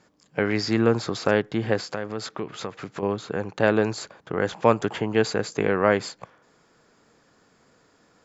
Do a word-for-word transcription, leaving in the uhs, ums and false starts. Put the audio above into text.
A resilient society has diverse groups of peoples and talents to respond to changes as they arise.